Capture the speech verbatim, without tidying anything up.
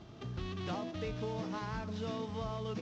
dat ik voor haar zou vallen.